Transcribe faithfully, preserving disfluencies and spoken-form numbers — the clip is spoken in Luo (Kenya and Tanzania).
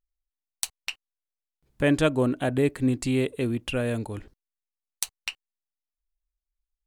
Pentagon adek nitie ewi triangle.